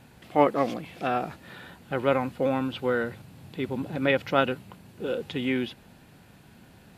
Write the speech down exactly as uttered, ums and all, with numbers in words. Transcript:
part only. Uh, I read on forums where people may have tried to, uh, to use